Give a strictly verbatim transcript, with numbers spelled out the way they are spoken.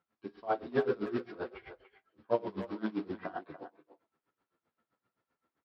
Despite the literature, the problem really is intractable.